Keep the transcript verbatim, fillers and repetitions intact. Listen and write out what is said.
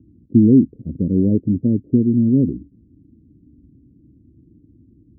Too late. I've got a wife and five children already.